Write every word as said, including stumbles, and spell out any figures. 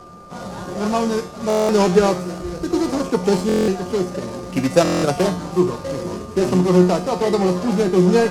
Normalny, normalny obiad, tylko że troszkę wcześniej i wszystko. Kibicami gracie? Dużo, dużo. Jest to może tak, a to wiadomo, że później to już nie,